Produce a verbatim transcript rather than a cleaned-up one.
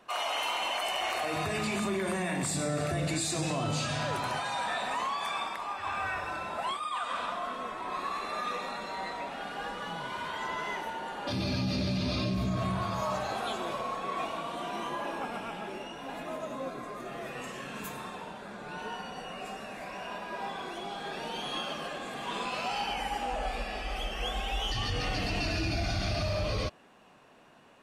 Hey, thank you for your hand, sir. Thank you so much.